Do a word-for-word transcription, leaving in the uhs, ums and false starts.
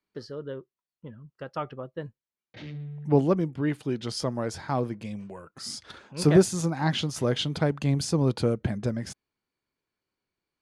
episode that, you know, got talked about then. Well, let me briefly just summarize how the game works. Okay. So this is an action selection type game similar to Pandemic.